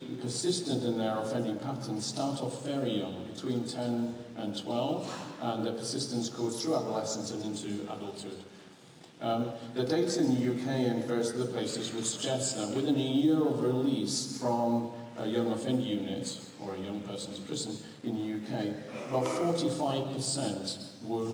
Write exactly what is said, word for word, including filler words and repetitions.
persistent in their offending patterns start off very young, between ten and twelve, and their persistence goes through adolescence and into adulthood. Um, the data in the U K and various other places would suggest that within a year of release from a young offender unit or a young person's prison in the U K, about forty-five percent would